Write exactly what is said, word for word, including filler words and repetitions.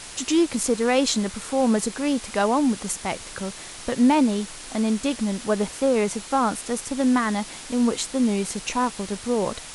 To due consideration, the performers agreed to go on with the spectacle, but many and indignant were the theories advanced as to the manner in which the news had travelled abroad.